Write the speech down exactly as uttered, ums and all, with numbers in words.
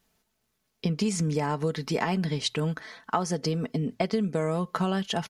In diesem Jahr wurde die Einrichtung außerdem in Edinburgh College of